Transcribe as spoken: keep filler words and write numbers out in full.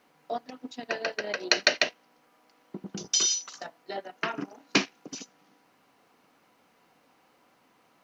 otra cucharada de harina. La, la tapamos